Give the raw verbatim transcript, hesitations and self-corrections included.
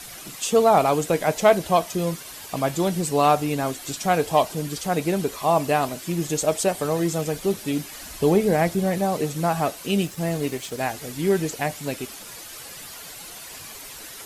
chill out. I was like, I tried to talk to him. Um, I joined his lobby, and I was just trying to talk to him, just trying to get him to calm down. Like, he was just upset for no reason. I was like, look, dude, the way you're acting right now is not how any clan leader should act. Like, you are just acting like a